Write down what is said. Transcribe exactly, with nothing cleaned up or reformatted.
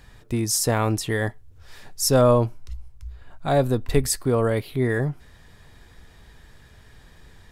these sounds here. So I have the pig squeal right here.